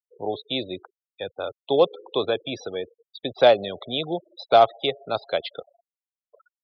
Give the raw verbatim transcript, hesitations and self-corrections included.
русский язык. Это тот, кто записывает в специальную книгу ставки на скачках.